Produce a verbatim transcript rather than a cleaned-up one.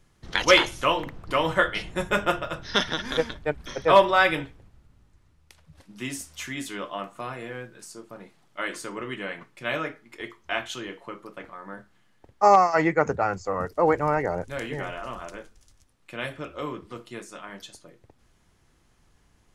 That's Wait, us. don't don't hurt me. Oh, I'm lagging. These trees are on fire. That's so funny. All right, so what are we doing? Can I like e actually equip with like armor? Oh, you got the diamond sword. Oh wait, no, I got it. No, you yeah. got it. I don't have it. Can I put? Oh, look, he has the iron chestplate.